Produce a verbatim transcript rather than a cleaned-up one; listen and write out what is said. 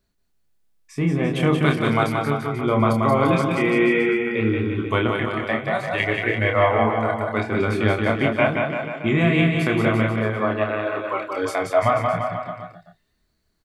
Sí, de hecho, pues lo más, pro- lo más probable es que el vuelo que tú tengas llegue primero a Bogotá, que pues es la ciudad capital, y de ahí seguramente vaya al aeropuerto de Santa Marta.